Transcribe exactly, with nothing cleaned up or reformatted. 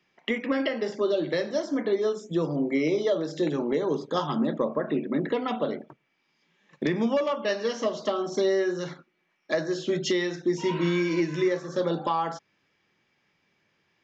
Treatment and disposal, dangerous materials जो होंगे या वेस्टेज होंगे उसका हमें प्रॉपर ट्रीटमेंट करना पड़ेगा। Removal of dangerous substances as a switches, PCB, easily accessible parts,